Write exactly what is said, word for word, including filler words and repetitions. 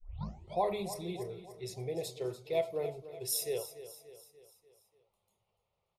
Party's leader is Minister Gebran Bassil.